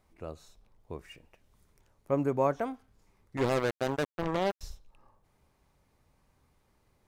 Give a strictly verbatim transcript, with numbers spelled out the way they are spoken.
loss coefficient. From the bottom you have a conduction mass